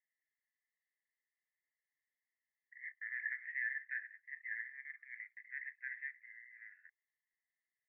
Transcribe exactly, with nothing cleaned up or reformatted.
ما تفهموش يعني التالت التاني، يعني هو برضه الكمال اللي انا شايفه ان هو